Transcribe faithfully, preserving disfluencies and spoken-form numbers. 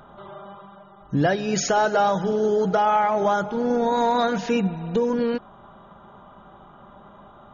ليس له دعوة في الدنيا